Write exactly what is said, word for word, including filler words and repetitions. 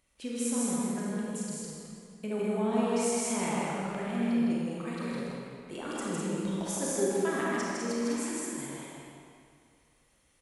She was silent another instant, in a wide stare comprehending the incredible, the utterly impossible fact that his presence there.